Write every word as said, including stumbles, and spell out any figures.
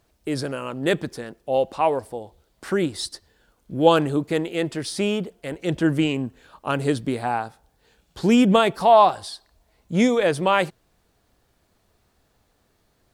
is an omnipotent, all-powerful priest, one who can intercede and intervene on his behalf. Plead my cause, you as my